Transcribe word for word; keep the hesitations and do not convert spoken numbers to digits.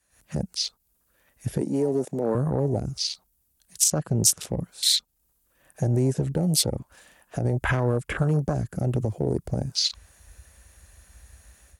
Hence, if it yieldeth more or less, it seconds the force, and these have done so, having power of turning back unto the holy place.